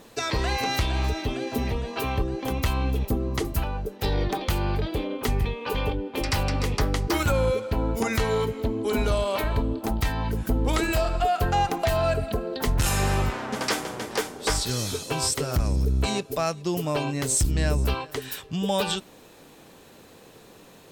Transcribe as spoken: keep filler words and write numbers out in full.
Подумал не смело, может